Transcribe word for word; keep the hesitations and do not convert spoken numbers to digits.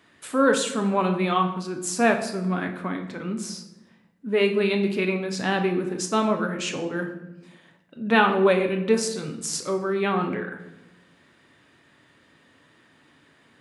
First from one of the opposite sex of my acquaintance, vaguely indicating Miss Abby with his thumb over his shoulder, down away at a distance over yonder.